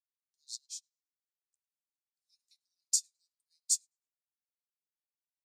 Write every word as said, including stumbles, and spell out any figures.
position. A lot of people like to upgrade to